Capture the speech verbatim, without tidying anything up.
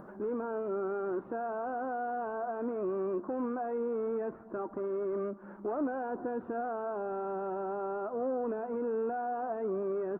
لمن شاء منكم أن يستقيم وما تشاءون إلا أن